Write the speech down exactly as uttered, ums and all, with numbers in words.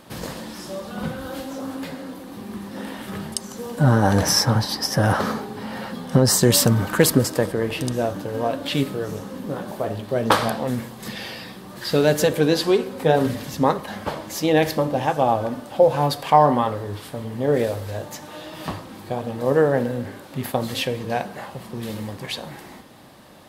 Uh, so it's just, uh, notice there's some Christmas decorations out there, a lot cheaper, but not quite as bright as that one. So that's it for this week, um, this month. See you next month. I have a whole house power monitor from Neurio that got an order, and it'll be fun to show you that hopefully in a month or so.